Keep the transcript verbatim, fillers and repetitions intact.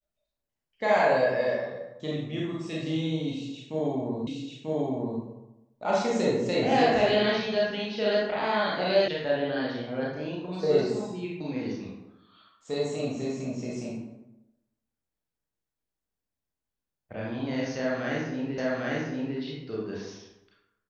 Cara, é aquele bico que você diz, tipo, tipo, acho que sei, sei, É, a sei sim. carenagem da frente, ela é pra. Ela é de carenagem, ela tem como se Sei, fosse um bico mesmo. sei sim, sei sim, sei sim. Pra mim, essa é a mais linda de todas.